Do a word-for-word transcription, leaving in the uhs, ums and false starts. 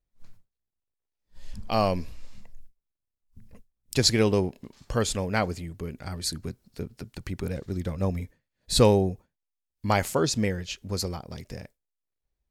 Um, just to get a little personal, not with you, but obviously with the, the, the people that really don't know me. So my first marriage was a lot like that.